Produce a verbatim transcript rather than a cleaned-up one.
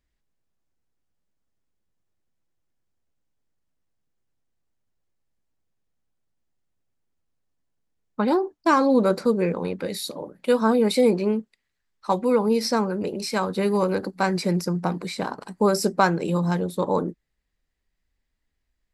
好像大陆的特别容易被收，就好像有些人已经好不容易上了名校，结果那个办签证办不下来，或者是办了以后他就说哦，